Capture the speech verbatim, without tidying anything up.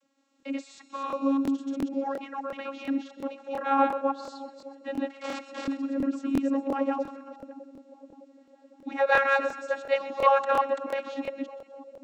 exposed to more information twenty-four hours than the person who receives in the White House. We have access to daily log information